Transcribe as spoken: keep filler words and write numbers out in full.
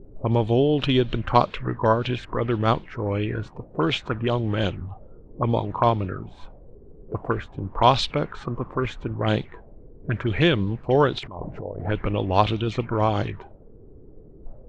From of old he had been taught to regard his brother Mountjoy as the first of young men among commoners, the first in prospects and the first in rank, and to him Florence Mountjoy had been allotted as a bride.